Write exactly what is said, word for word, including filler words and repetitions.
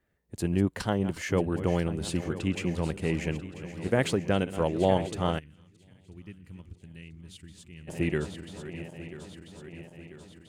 It's a new kind of show we're doing on the Secret Teachings on occasion. We've actually done it for a long time. But we didn't come up with the name Mystery Scan Theater.